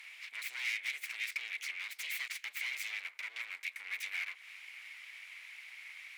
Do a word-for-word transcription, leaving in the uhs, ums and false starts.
Vo svojej vedecko-výskumnej činnosti sa špecializuje na problematiku medzinárodnú